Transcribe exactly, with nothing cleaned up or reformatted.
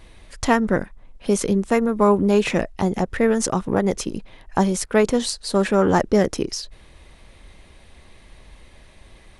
Temper, his inflammable nature and appearance of vanity are his greatest social liabilities.